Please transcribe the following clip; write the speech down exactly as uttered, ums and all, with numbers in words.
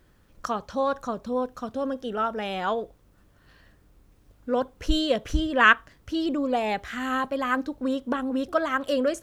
ขอโทษขอโทษขอโทษมากี่รอบแล้วรถพี่อ่ะพี่รักพี่ดูแลพาไปล้างทุกวีคบางวีคก็ล้างเองด้วย